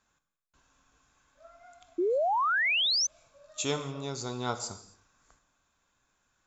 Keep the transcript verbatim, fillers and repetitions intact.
чем мне заняться